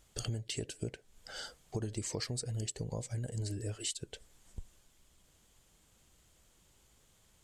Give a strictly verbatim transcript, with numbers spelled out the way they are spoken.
implementiert wird, wurde die Forschungseinrichtung auf einer Insel errichtet.